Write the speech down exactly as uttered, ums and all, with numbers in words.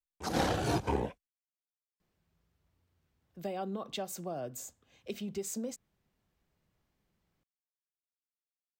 They are not just words. If you dismiss